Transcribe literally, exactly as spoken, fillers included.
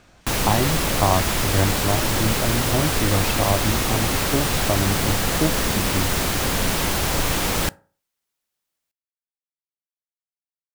Ein Tragrempler bringt einen häufiger Schaden an Fruchtstangen und Fruchtblüten.